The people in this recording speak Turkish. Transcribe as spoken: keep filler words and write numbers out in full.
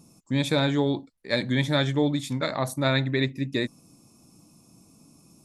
Güneş enerji ol, yani güneş enerjili olduğu için de aslında herhangi bir elektrik gerek